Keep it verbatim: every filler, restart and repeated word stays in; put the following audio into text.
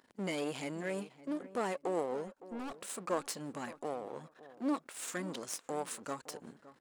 Nay, Henry, not by all, not forgotten by all, not friendless or forgotten,